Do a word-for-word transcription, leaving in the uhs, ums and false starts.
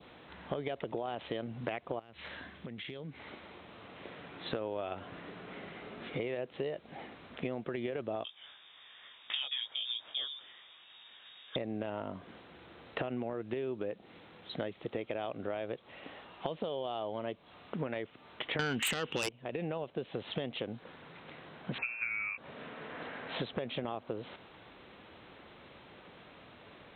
Oh, we got the glass in, back glass windshield. So, uh, hey, that's it. Feeling pretty good about it. And uh, ton more to do, but it's nice to take it out and drive it. Also, uh, when I when I turned sharply, I didn't know if the suspension suspension off the